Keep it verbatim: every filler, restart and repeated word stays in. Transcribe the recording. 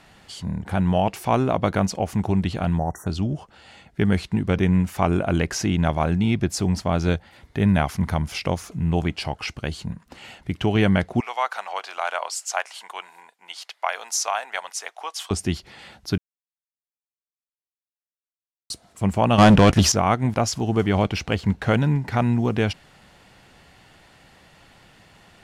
Kein Mordfall, aber ganz offenkundig ein Mordversuch. Wir möchten über den Fall Alexei Nawalny bzw. den Nervenkampfstoff Novichok sprechen. Viktoria Merkulova kann heute leider aus zeitlichen Gründen nicht bei uns sein. Wir haben uns sehr kurzfristig zu von vornherein deutlich sagen, das, worüber wir heute sprechen können, kann nur der